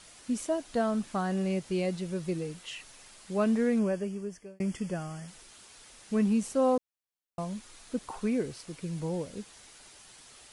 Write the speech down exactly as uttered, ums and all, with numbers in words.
He sat down finally at the edge of a village, wondering whether he was going to die, when he saw the queerest-looking boy.